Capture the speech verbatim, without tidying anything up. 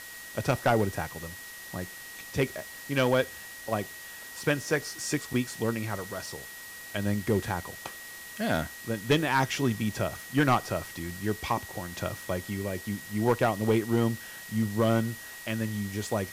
A tough guy would have tackled him. Like, take, you know what? Like, spend six six weeks learning how to wrestle, and then go tackle. Yeah. Then, then actually be tough. You're not tough, dude. You're popcorn tough. Like you, like you, you work out in the weight room, you run, and then you just like